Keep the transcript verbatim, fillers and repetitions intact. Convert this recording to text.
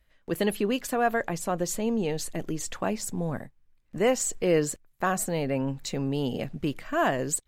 Within a few weeks, however, I saw the same use at least twice more. This is fascinating to me because